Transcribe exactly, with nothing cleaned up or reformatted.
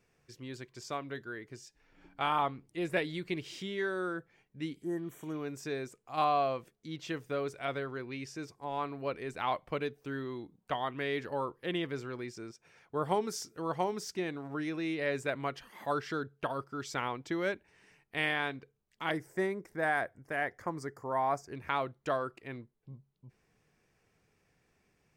music to some degree, because um, is that you can hear the influences of each of those other releases on what is outputted through Gone Mage or any of his releases, where Homes where Homeskin really has that much harsher, darker sound to it. And I think that that comes across in how dark and